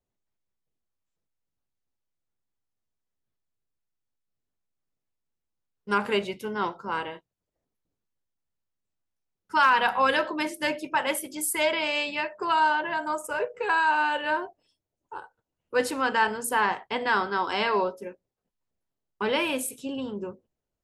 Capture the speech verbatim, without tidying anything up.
Não acredito, não, Clara. Clara, olha como esse daqui parece de sereia, Clara, a nossa cara. Vou te mandar no zap. É não, não, é outro. Olha esse, que lindo.